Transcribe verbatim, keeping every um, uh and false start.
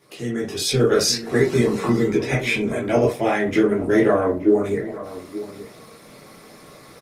came into service, greatly improving detection and nullifying German radar warning.